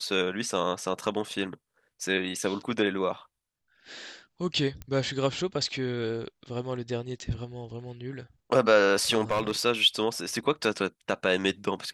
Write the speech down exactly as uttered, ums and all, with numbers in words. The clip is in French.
Euh, lui, c'est un, c'est un très bon film. C'est, ça vaut le coup d'aller le voir. Ok, bah je suis grave chaud parce que euh, vraiment le dernier était vraiment vraiment nul. Ouais, bah, si on parle Euh, de ça, justement, c'est c'est quoi que t'as t'as- t'as pas aimé dedans?